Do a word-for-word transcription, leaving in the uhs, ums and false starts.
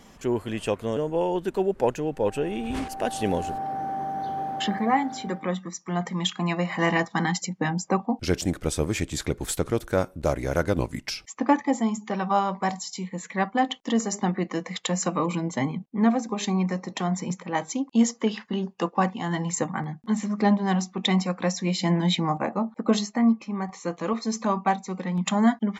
Czy uchylić okno, no bo tylko łopocze, łopocze i spać nie może. Przychylając się do prośby wspólnoty mieszkaniowej Helera dwanaście w Białymstoku, rzecznik prasowy sieci sklepów Stokrotka Daria Raganowicz. Stokrotka zainstalowała bardzo cichy skraplacz, który zastąpił dotychczasowe urządzenie. Nowe zgłoszenie dotyczące instalacji jest w tej chwili dokładnie analizowane. Ze względu na rozpoczęcie okresu jesienno-zimowego wykorzystanie klimatyzatorów zostało bardzo ograniczone lub